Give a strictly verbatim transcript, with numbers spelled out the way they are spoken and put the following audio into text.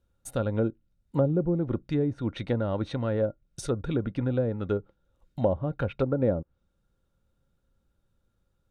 സ്ഥലങ്ങൾ നല്ലപോലെ വൃത്തിയായി സൂക്ഷിക്കാൻ ആവശ്യമായ ശ്രദ്ധ ലഭിക്കുന്നില്ല എന്നത് മഹാകഷ്ടം തന്നെയാണ്.